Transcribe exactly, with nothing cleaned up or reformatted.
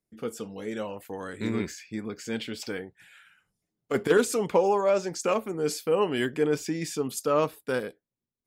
put some weight on for it. He mm. looks he looks interesting. But there's some polarizing stuff in this film. You're gonna see some stuff that